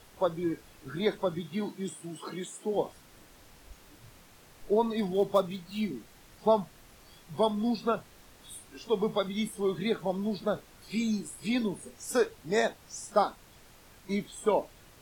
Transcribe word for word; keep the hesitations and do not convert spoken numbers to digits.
грех победил Иисус Христос. Он его победил. Вам, вам нужно, чтобы победить свой грех, вам нужно сдвинуться с места. И все.